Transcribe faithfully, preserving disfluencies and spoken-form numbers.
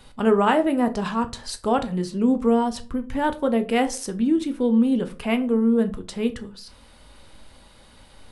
On arriving at the hut, Scott and his lubras prepared for their guests a beautiful meal of kangaroo and potatoes.